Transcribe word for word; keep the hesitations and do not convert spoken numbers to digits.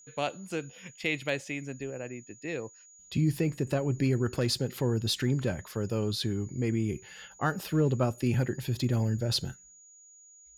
buttons and change my scenes and do what I need to do. Do you think that that would be a replacement for the Stream Deck for those who maybe aren't thrilled about the one hundred fifty dollars investment?